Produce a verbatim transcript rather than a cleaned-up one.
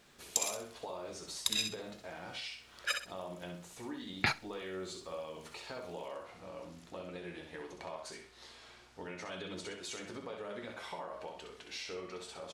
five plies of steam bent ash, um, and three layers of Kevlar um, laminated in here with epoxy. We're going to try and demonstrate the strength of it by driving a car up onto it to show just how